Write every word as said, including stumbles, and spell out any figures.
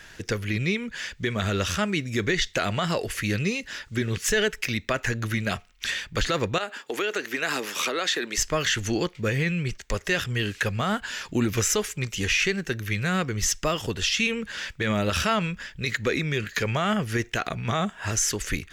תבלינים במהלכה מתגבש טעמה האופייני ונוצרת קליפת הגבינה. בשלב הבא עוברת הגבינה הבחלה של מספר שבועות בהן מתפתח מרקמה, ולבסוף מתיישנת הגבינה במספר חודשים במהלכם נקבעים מרקמה וטעמה הסופי.